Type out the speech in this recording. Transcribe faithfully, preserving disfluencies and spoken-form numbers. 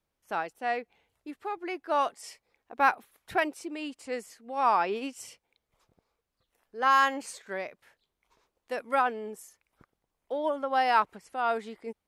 side. So you've probably got about twenty metres wide land strip that runs all the way up as far as you can.